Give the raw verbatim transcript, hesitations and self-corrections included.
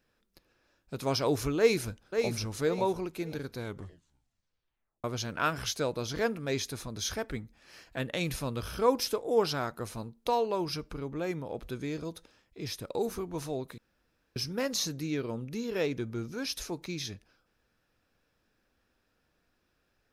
Het was overleven om zoveel mogelijk kinderen te hebben. Maar we zijn aangesteld als rentmeester van de schepping en een van de grootste oorzaken van talloze problemen op de wereld is de overbevolking. Dus mensen die er om die reden bewust voor kiezen